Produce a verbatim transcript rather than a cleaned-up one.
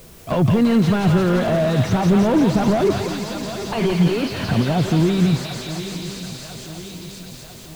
Opinions Matter uh, travel mug, is that right? I did indeed. And we have to really